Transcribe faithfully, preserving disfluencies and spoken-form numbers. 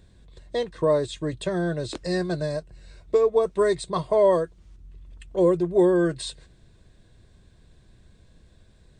and Christ's return is imminent. But what breaks my heart are the words